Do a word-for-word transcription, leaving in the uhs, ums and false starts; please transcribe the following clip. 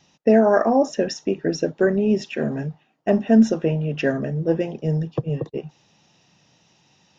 There are also speakers of Bernese German and Pennsylvania German living in the community.